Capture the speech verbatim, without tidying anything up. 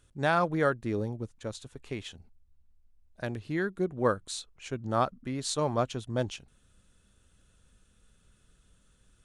Now we are dealing with justification, and here good works should not be so much as mentioned.